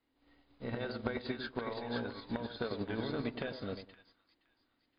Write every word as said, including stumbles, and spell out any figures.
It has a basic scroll, as most of them do. We're going to be testing this